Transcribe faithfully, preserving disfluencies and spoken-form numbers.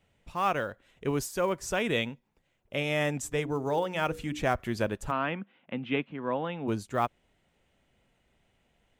Potter. It was so exciting, and they were rolling out a few chapters at a time, and J K Rowling was dropping